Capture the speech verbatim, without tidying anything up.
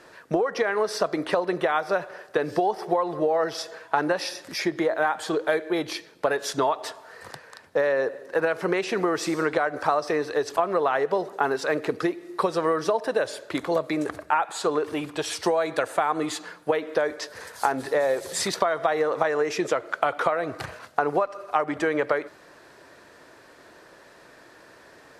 More journalists have been killed in Gaza than both world wars, and this should be an absolute outrage, but it's not. Uh, the information we're receiving regarding Palestinians is unreliable and it's incomplete because of a result of this. People have been absolutely destroyed, their families wiped out, and uh, ceasefire viol violations are, are occurring. And what are we doing about